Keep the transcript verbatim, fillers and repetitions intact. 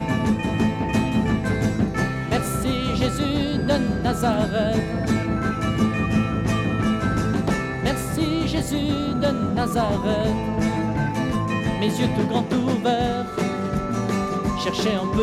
Merci Jésus de Nazareth. Merci Jésus de Nazareth. Mes yeux tout grands ouverts cherchaient un peu